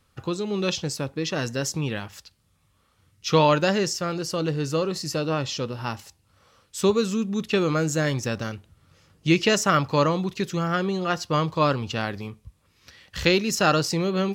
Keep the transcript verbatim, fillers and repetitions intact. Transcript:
تمرکزمون داشت نسبت بهش از دست میرفت. چهاردهم اسفند سال هزار و سیصد و هشتاد و هفت صبح زود بود که به من زنگ زدن. یکی از همکاران بود که تو همین قطع با هم کار میکردیم. خیلی سراسیمه بهم